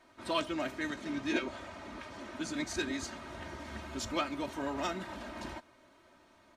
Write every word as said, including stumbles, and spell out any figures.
It's always been my favorite thing to do, visiting cities. Just go out and go for a run.